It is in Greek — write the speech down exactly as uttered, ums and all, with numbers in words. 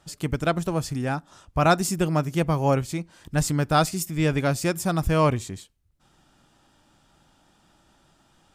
και πετράπει στο βασιλιά, παρά τη συνταγματική απαγόρευση, να συμμετάσχει στη διαδικασία της αναθεώρησης.